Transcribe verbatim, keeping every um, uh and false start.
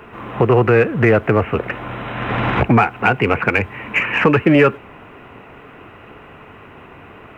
ほどほどでやってます。まあなんて言いますかね、その日によって